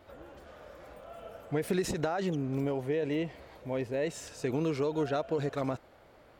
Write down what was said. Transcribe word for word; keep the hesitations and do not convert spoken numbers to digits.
Uma infelicidade, no meu ver ali, Moisés, segundo jogo já por reclamar